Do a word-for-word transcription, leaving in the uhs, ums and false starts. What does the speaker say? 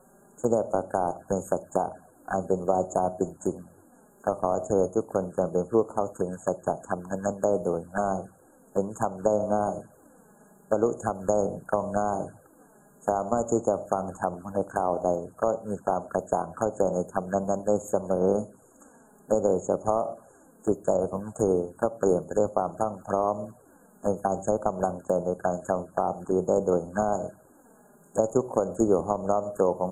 ที่ได้ประกาศเป็นสัจจะอันเป็นวาจาเป็นจริงก็ขอเชิญทุกคนจงเป็นผู้เข้าถึงสัจธรรมนั้นได้โดยง่ายเห็นธรรมได้ง่ายบรรลุธรรมได้ก็ง่ายสามารถที่จะฟังธรรมในคราวใดก็มีความกระจ่างเข้าใจในธรรมนั้นๆได้เสมอได้โดยเฉพาะจิตใจของเธอก็เปลี่ยนไปด้วยความพรั่งพร้อมในการใช้กำลังใจในการทำความดีได้โดยง่ายและทุกคนที่อยู่ห้อมล้อมโจของ